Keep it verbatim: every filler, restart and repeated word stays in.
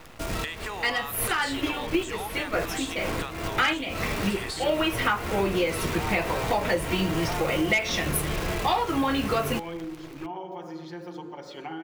And at Salio B is Silver tweeted, I N E C, we always have four years to prepare for corpus being used for elections. All the money gotten... Novas exigências operacionais.